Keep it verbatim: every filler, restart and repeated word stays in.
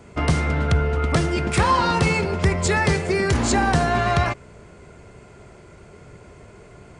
When you can't even picture your future.